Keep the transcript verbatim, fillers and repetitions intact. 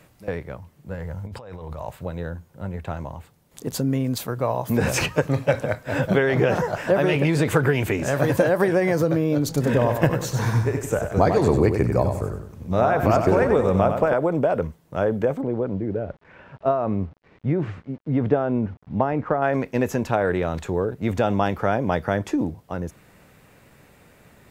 There you go. There you go. You can play a little golf when you're on your time off. It's a means for golf. That's good. Very good. I make music for green fees. Everything, everything is a means to the golf course. Exactly. Michael's a wicked golfer. Well, I've, I've played with him. I play. I wouldn't bet him. I definitely wouldn't do that. Um, you've you've done Mindcrime in its entirety on tour. You've done Mindcrime, Mindcrime two on its